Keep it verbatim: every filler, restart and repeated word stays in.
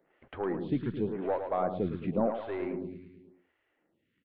Victoria's Secrets as you walk by, so that you don't see